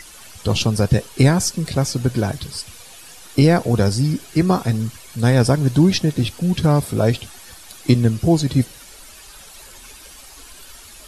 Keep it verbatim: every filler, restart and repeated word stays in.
doch schon seit der ersten Klasse begleitest, er oder sie immer ein, naja, sagen wir durchschnittlich guter, vielleicht in einem positiv